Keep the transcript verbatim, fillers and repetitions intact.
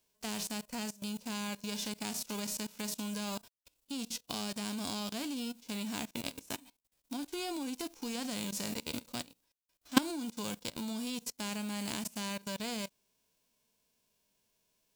درصد تضمین کرد یا شکست رو به صفر رسونده. هیچ آدم عاقلی چنین حرفی نمیزنه. ما توی محیط پویا داریم زندگی میکنیم. همونطور که محیط بر من اثر داره،